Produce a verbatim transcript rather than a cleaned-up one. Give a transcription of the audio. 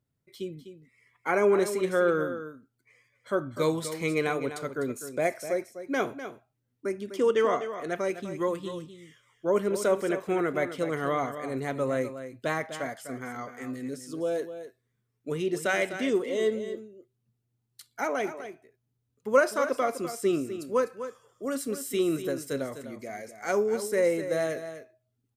keep. keep I don't want to see her, her, her ghost, ghost hanging out with Tucker and Specs. Like, like no, no, like you like killed her off. off. And I feel like he wrote, he, he wrote himself in a corner by killing her off, and then have to like backtrack somehow. And then this is what, what he decided to do, and I liked it. But let's talk about some scenes. What, what, what are some scenes that stood out for you guys? I will say that